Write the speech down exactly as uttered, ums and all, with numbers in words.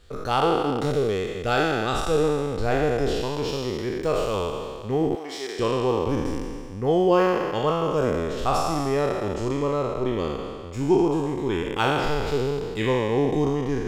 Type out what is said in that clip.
কারণ উদ্ঘাটনে দায়ী মাস্টারিং ড্রাইভারদের সঙ্গে সঙ্গে গ্রেপ্তারসহ নৌ পুলিশের জনবল বৃদ্ধি, নৌ আইন অমান্যকারীদের শাস্তির মেয়াদ ও জরিমানার পরিমাণ যুগোপযোগী করে আইন সংশোধন এবং নৌকর্মীদের